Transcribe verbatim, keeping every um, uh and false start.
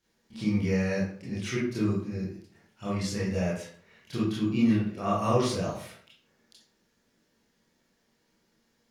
You can get a trip to uh, how you say that to to in uh, ourself.